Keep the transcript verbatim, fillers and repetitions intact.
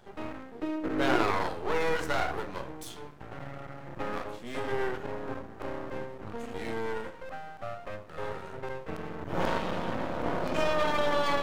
Now, where's that remote? Up here. Up here. Uh, no!